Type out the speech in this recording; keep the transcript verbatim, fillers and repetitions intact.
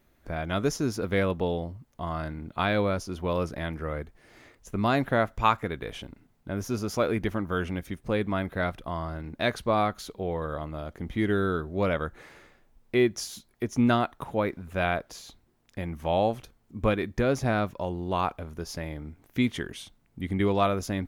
pad. Now this is available on iOS as well as Android. It's the Minecraft Pocket Edition. Now this is a slightly different version. If you've played Minecraft on Xbox or on the computer or whatever, it's it's not quite that involved, but it does have a lot of the same features. You can do a lot of the same